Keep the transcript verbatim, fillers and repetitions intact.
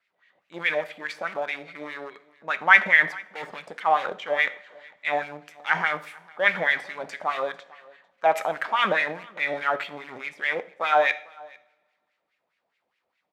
even if you're somebody who, like my parents both went to college, right? And I have grandparents who went to college. That's uncommon in our communities, right? But